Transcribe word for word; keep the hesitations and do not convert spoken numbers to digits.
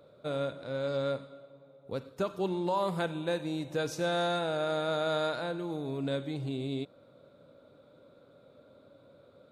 واتقوا الله الذي تساءلون به